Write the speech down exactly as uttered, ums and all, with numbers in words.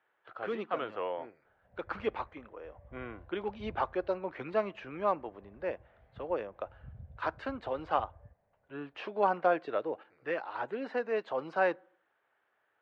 하면서 음. 그러니까 그게 바뀐 거예요. 음. 그리고 이 바뀌었다는 건 굉장히 중요한 부분인데 저거예요. 그러니까 같은 전사를 추구한다 할지라도 내 아들 세대 전사의